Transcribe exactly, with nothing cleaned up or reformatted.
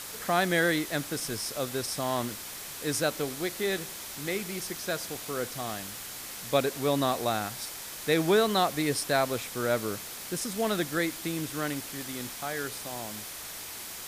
primary emphasis of this psalm is that the wicked may be successful for a time, but it will not last. They will not be established forever. This is one of the great themes running through the entire psalm.